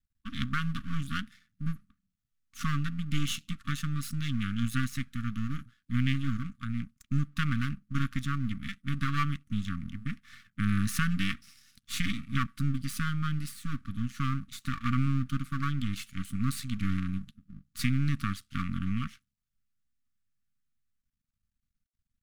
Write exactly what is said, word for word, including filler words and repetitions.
Ben de o yüzden bu şu anda bir değişiklik aşamasındayım, yani özel sektöre doğru yöneliyorum. Hani muhtemelen bırakacağım gibi ve devam etmeyeceğim gibi. Ee, sen de şey yaptın, bilgisayar mühendisliği okudun. Şu an işte arama motoru falan geliştiriyorsun. Nasıl gidiyor yani? Senin ne tarz planların var?